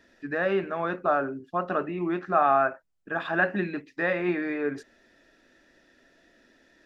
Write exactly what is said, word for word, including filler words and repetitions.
ابتدائي ان هو يطلع الفتره دي ويطلع رحلات للابتدائي